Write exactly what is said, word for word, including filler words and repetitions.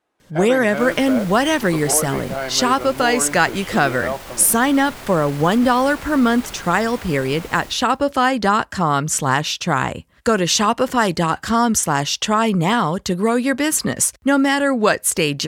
Wherever and whatever you're selling, Shopify's got you covered. Sign up for a one dollar per month trial period at shopify.com slash try. Go to shopify.com slash try now to grow your business, no matter what stage